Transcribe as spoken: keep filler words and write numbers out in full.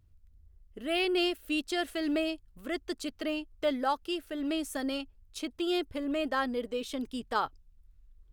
रे ने फीचर फिल्में, वृत्तचित्रें ते लौह्‌की फिल्में सनै छित्तिएं फिल्में दा निर्देशन कीता।